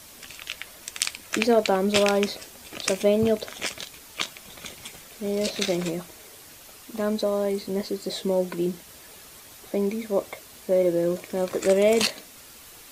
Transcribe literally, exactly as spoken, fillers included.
Lisätään Danzais, Savenjot. This is in here. Danzais, and this is the small green. I find these work very well. Now I've got the red,